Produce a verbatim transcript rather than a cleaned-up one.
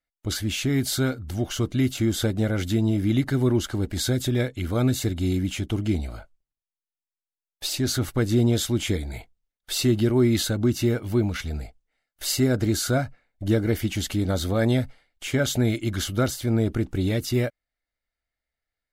посвящается двухсотлетию со дня рождения великого русского писателя Ивана Сергеевича Тургенева. Все совпадения случайны, все герои и события вымышлены, все адреса, географические названия, частные и государственные предприятия